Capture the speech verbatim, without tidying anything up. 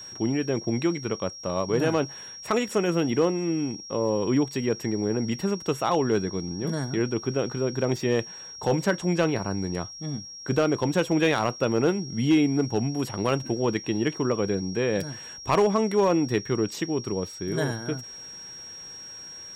본인에 대한 공격이 들어갔다. 왜냐하면 네. 상식선에서는 이런 어, 의혹 제기 같은 경우에는 밑에서부터 쌓아 올려야 되거든요. 네. 예를 들어 그, 그, 그 당시에 검찰총장이 알았느냐. 음. 그 다음에 검찰총장이 알았다면은 위에 있는 법무부 장관한테 보고가 됐겠니 이렇게 올라가야 되는데 네. 바로 황교안 대표를 치고 들어왔어요. 네.